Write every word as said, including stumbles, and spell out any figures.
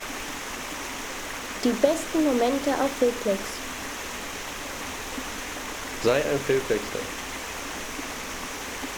Die besten Momente auf Filmplex. Sei ein Filmplexer.